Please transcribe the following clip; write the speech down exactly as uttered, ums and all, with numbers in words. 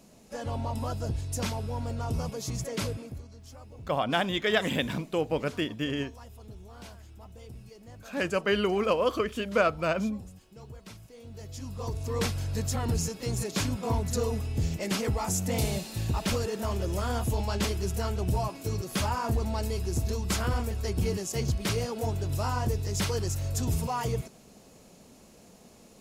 ก่อนหน้านี้ก็ยังเห็นทำตัวปกติดีใครจะไปรู้หรอว่าเขาคิดแบบนั้นyou go through determines the things that you gon' do and here I stand I put it on the line for my niggas down to walk through the fire with my niggas do time if they get us H B L won't divide if they split us too fly if